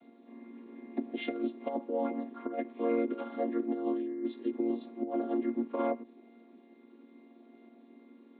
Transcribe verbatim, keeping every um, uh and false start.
Shows pop one, correct load one hundred milliliters equals one hundred five.